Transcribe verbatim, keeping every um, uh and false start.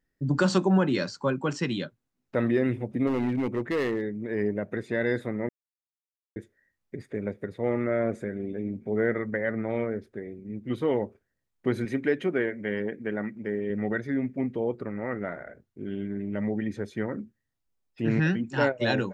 En tu caso, ¿cómo harías? ¿Cuál, cuál sería? También opino lo mismo, creo que eh, el apreciar eso, ¿no? Este, las personas, el, el poder ver, ¿no? Este, incluso, pues el simple hecho de, de, de, la- de moverse de un punto a otro, ¿no? La, la movilización, sin Ujú. Ah, vista claro.